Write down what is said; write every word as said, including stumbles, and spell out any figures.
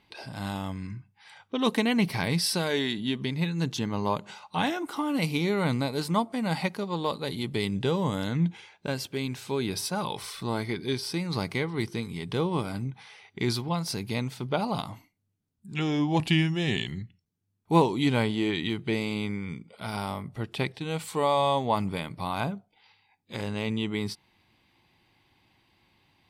Um, but look, in any case, so you've been hitting the gym a lot. I am kind of hearing that there's not been a heck of a lot that you've been doing that's been for yourself. Like, it, it seems like everything you're doing is once again for Bella. Uh, what do you mean? Well, you know, you, you've been um, protecting her from one vampire, and then you've been